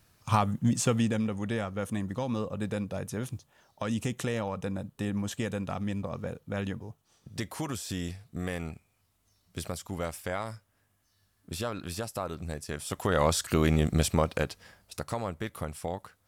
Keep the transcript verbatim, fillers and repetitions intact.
har vi, så er vi dem, der vurderer, hvad for en vi går med, og det er den, der er til F N'en. Og I kan ikke klage over, at den er, det måske er den, der er mindre valuable. Det kunne du sige, men hvis man skulle være fair, hvis jeg, hvis jeg startede den her E T F, så kunne jeg også skrive ind i, med småt, at hvis der kommer en Bitcoin fork,